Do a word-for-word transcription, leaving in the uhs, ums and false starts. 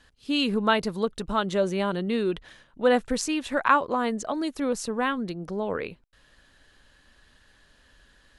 He who might have looked upon Josiana nude would have perceived her outlines only through a surrounding glory.